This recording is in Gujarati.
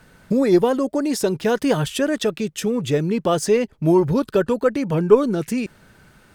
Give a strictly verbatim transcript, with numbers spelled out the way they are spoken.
હું એવા લોકોની સંખ્યાથી આશ્ચર્યચકિત છું જેમની પાસે મૂળભૂત કટોકટી ભંડોળ નથી.